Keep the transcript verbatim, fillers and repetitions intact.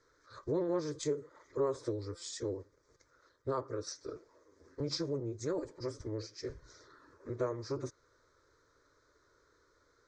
Вы можете просто уже все напросто ничего не делать, просто можете там что-то